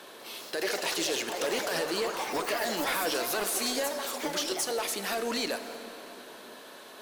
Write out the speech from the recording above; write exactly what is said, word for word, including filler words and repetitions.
طريقة احتجاج بالطريقة هذه وكأنه حاجة ظرفية وباش تتصلح في نهار وليلة.